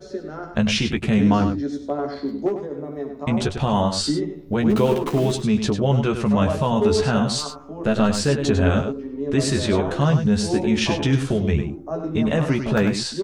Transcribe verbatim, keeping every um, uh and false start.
and she became mine to pass, when God caused me to wander from my father's house, that I said to her, This is your kindness that you should do for me. In every place,